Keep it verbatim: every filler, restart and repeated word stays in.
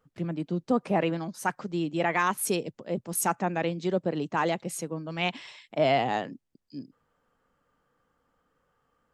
prima di tutto che arrivino un sacco di, di ragazzi e, e possiate andare in giro per l'Italia, che secondo me eh,